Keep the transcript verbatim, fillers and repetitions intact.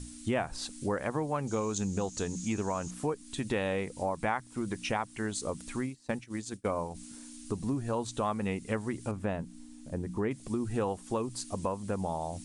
Yes, wherever one goes in Milton, either on foot today or back through the chapters of three centuries ago, the Blue Hills dominate every event, and the great Blue Hill floats above them all.